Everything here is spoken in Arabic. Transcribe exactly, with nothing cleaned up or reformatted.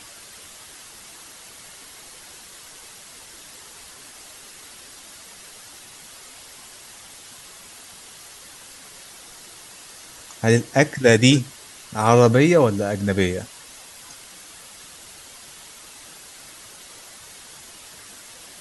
هل الأكلة دي عربية ولا أجنبية؟